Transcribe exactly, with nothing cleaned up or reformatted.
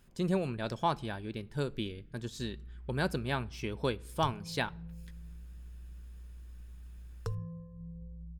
今天我们聊的话题啊有点特别，那就是我们要怎么样学会放下。